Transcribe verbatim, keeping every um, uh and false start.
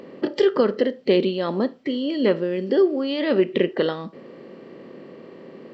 ஒருத்தருக்கு ஒருத்தர் தெரியாம தீயில விழுந்து உயிரை விட்டிருக்கலாம்.